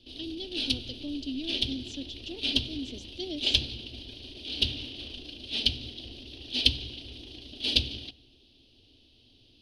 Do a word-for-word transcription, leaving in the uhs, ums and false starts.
I never thought that going to Europe meant such dreadful things as this.